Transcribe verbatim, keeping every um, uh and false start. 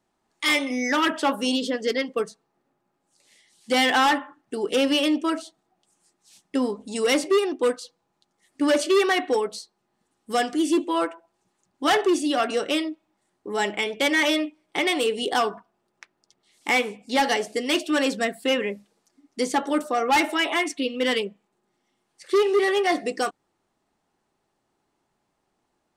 and lots of variations in inputs. There are two A V inputs, two U S B inputs, two H D M I ports, one P C port, one P C audio in, one antenna in, and an A V out. And yeah guys, the next one is my favorite. The support for Wi-Fi and screen mirroring. Screen mirroring has become